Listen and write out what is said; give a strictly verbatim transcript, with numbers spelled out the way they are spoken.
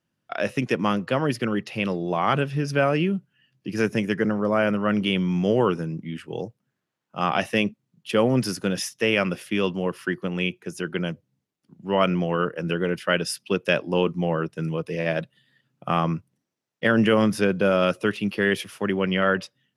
I think that Montgomery's going to retain a lot of his value because I think they're going to rely on the run game more than usual. Uh, I think Jones is going to stay on the field more frequently because they're going to run more and they're going to try to split that load more than what they had. Um, Aaron Jones had uh, thirteen carries for forty-one yards.